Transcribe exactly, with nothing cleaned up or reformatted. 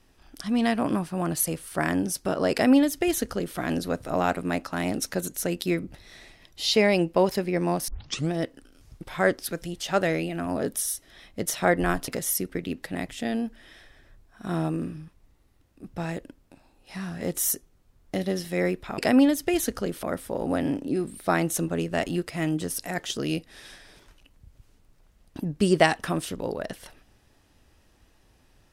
I mean, I don't know if I want to say friends, but like, I mean, it's basically friends with a lot of my clients, because it's like you're sharing both of your most intimate parts with each other, you know. It's it's hard not to get a super deep connection. Um, but yeah, it's it is very powerful. I mean, it's basically powerful when you find somebody that you can just actually be that comfortable with.